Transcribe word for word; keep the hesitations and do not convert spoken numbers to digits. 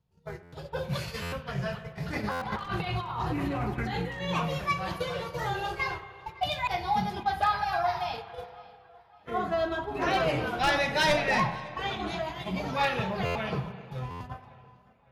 Kain, kain, kain.